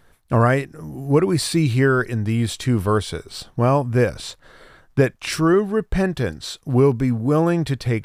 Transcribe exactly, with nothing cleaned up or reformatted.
All right, what do we see here in these two verses? Well, this, that true repentance will be willing to take